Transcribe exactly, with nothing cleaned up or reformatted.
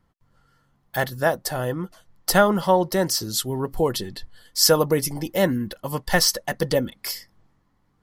At that time, town hall dances were reported, celebrating the end of a pest epidemic.